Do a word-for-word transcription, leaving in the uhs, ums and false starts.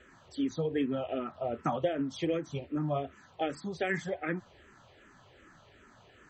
几艘这个呃呃导弹巡逻艇，那么呃苏三十 M